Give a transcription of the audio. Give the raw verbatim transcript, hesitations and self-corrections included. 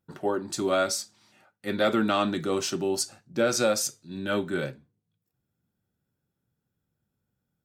important to us, and other non-negotiables does us no good.